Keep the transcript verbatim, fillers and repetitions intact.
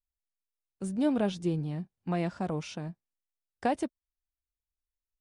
С днем рождения, моя хорошая. Катя